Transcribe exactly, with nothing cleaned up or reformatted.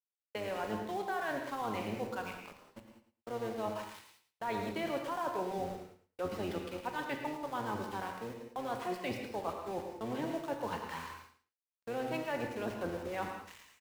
때와는 또 다른 차원의 행복감이었거든요. 그러면서 나 이대로 살아도 여기서 이렇게 화장실 청소만 하고 살아도 어, 나 살 수 있을 것 같고 너무 행복할 것 같아. 그런 생각이 들었었는데요.